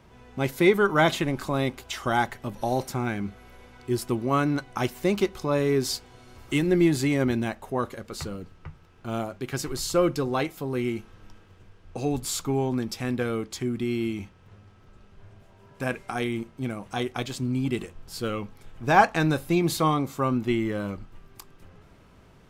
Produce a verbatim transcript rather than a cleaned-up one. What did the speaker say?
My favorite Ratchet and Clank track of all time is the one, I think it plays in the museum in that Quark episode, uh, because it was so delightfully old school Nintendo two D that I, you know, I, I just needed it. So that and the theme song from the uh,